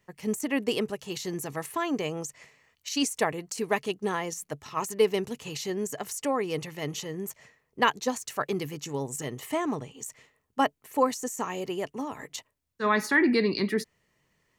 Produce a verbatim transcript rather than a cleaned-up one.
considered the implications of her findings, she started to recognize the positive implications of story interventions, not just for individuals and families, but for society at large. So I started getting interested